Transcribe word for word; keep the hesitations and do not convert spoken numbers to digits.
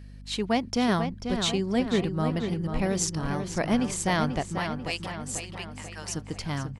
She went down, she went down but she lingered she a moment in the peristyle for any sound that might awaken the sleeping echoes of the town.